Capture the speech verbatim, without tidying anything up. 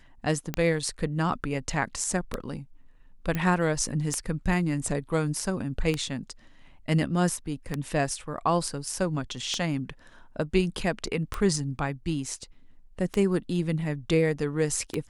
as the bears could not be attacked separately. But Hatteras and his companions had grown so impatient, and it must be confessed were also so much ashamed of being kept in prison by beasts, that they would even have dared the risk if